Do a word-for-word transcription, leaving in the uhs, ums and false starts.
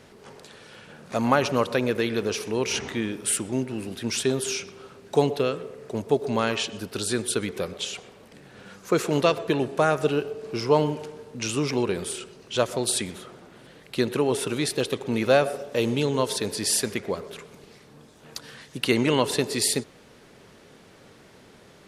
A mais nortenha da Ilha das Flores, que, segundo os últimos censos, conta com pouco mais de trezentos habitantes. Foi fundado pelo padre João de Jesus Lourenço, já falecido, que entrou ao serviço desta comunidade em mil novecentos e sessenta e quatro e que em mil novecentos e sessenta